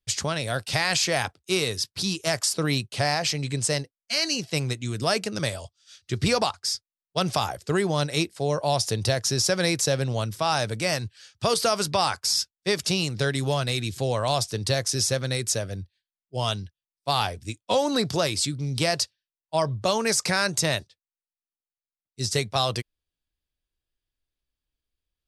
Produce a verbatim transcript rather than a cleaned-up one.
twenty. Our Cash App is P X three Cash, and you can send anything that you would like in the mail to P O Box one five three one eight four, Austin, Texas seven eight seven one five. Again, Post Office Box fifteen thirty-one eighty-four, Austin, Texas seven eight seven one five. The only place you can get our bonus content is Take Politics.